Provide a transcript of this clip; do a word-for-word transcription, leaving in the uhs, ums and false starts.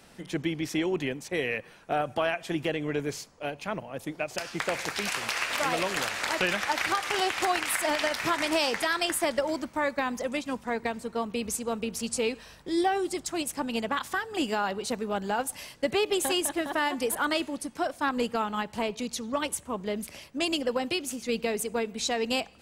future B B C audience here uh, by actually getting rid of this uh, channel. I think that's actually self-defeating right. in the long run. A, a couple of points uh, that have come in here. Danny said that all the programmes, original programmes, will go on B B C One, B B C Two. Loads of tweets coming in about Family Guy, which everyone loves. The B B C's confirmed it's unable to put Family Guy on iPlayer due to rights problems, meaning that when B B C Three goes, it won't be showing it.